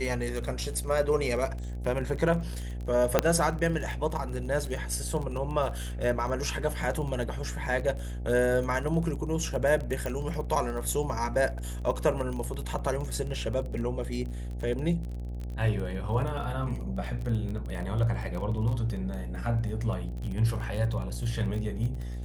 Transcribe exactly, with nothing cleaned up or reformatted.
يعني اذا كانش اسمها دنيا بقى، فاهم الفكره؟ ف- فده ساعات بيعمل احباط عند الناس، بيحسسهم ان هم آه، ما عملوش حاجه في حياتهم، ما نجحوش في حاجه، آه، مع انهم ممكن يكونوا شباب، بيخلوهم يحطوا على نفسهم اعباء اكتر من المفروض يتحط عليهم في سن الشباب اللي هم فيه، فاهمني؟ ايوه ايوه، هو انا انا بحب ال... يعني اقول لك على حاجه برضو، نقطه ان ان حد يطلع ينشر حياته على السوشيال ميديا دي